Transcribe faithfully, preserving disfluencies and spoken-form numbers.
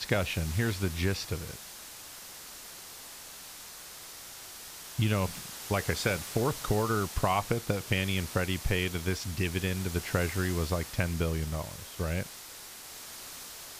discussion. Here's the gist of it. You know, like I said, fourth quarter profit that Fannie and Freddie paid this dividend to the Treasury was like ten billion dollars, right?